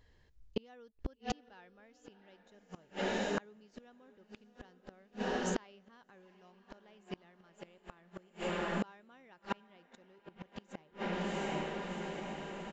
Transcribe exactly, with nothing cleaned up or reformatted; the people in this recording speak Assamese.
ইয়াৰ উৎপত্তি বাৰ্মাৰ চিন ৰাজ্যত হয় আৰু মিজোৰামৰ দক্ষিণ প্ৰান্তৰ চাইহা আৰু লংটলাই জিলাৰ মাজেৰে পাৰ হৈ বাৰ্মাৰ ৰাখাইন ৰাজ্যলৈ উভতি যায়।